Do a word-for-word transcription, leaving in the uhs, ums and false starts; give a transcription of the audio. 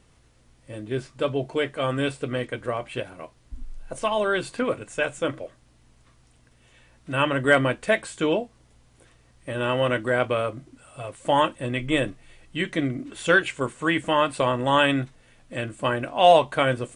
and just double click on this to make a drop shadow. That's all there is to it. It's that simple. Now I'm going to grab my text tool, and I want to grab a, a font. And again, you can search for free fonts online and find all kinds of